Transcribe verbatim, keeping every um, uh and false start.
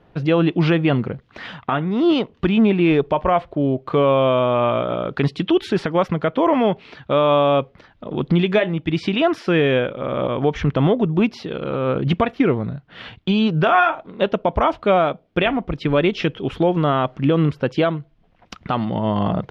сделали уже венгры. Они приняли поправку к Конституции, согласно которому э, вот, нелегальные переселенцы, э, в общем-то, могут быть э, депортированы. И да, эта поправка прямо противоречит условно определенным статьям там,